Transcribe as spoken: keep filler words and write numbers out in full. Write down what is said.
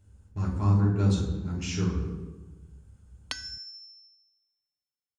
My father doesn't, I'm sure.